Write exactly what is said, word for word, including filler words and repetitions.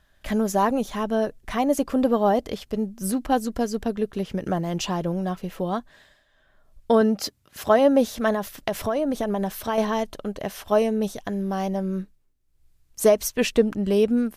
Ich kann nur sagen, ich habe keine Sekunde bereut. Ich bin super, super, super glücklich mit meiner Entscheidung nach wie vor und freue mich meiner, erfreue mich an meiner Freiheit und erfreue mich an meinem selbstbestimmten Leben,